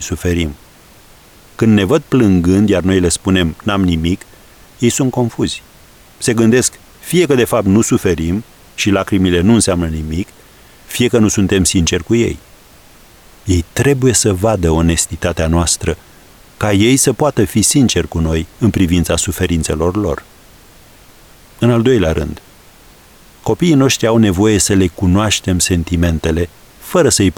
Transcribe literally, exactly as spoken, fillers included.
suferim. Când ne văd plângând, iar noi le spunem, n-am nimic, ei sunt confuzi. Se gândesc, fie că de fapt nu suferim și lacrimile nu înseamnă nimic, fie că nu suntem sinceri cu ei. Ei trebuie să vadă onestitatea noastră, ca ei să poată fi sinceri cu noi în privința suferințelor lor. În al doilea rând, copiii noștri au nevoie să le cunoaștem sentimentele, fără să-i